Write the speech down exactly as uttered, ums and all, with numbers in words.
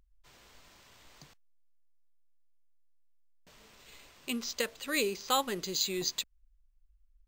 In step three, solvent is used to